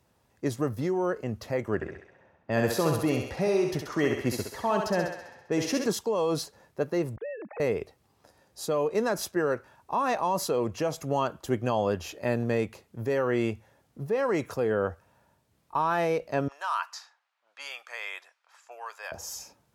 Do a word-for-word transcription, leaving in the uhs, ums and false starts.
is reviewer integrity. And if someone's being paid to create a piece of content, they should disclose that they've been paid. So in that spirit, I also just want to acknowledge and make very, very clear, I am not being paid for this.